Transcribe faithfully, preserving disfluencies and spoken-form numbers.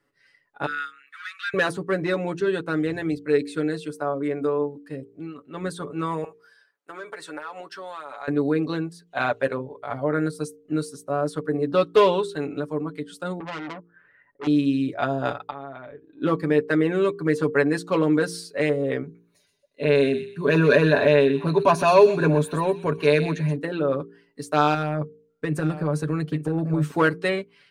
Um, New England me ha sorprendido mucho. Yo también en mis predicciones, yo estaba viendo que no, no, me, no, no me impresionaba mucho a, a New England, uh, pero ahora nos, nos está sorprendiendo a todos en la forma que ellos están jugando. Y uh, uh, lo que me, también lo que me sorprende es Columbus. Eh, eh, el, el, el juego pasado demostró por qué mucha gente lo está pensando que va a ser un equipo muy fuerte